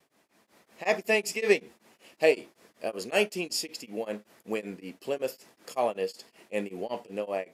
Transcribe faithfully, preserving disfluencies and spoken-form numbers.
Happy Thanksgiving. Hey, that was nineteen sixty-one when the Plymouth colonists and the Wampanoag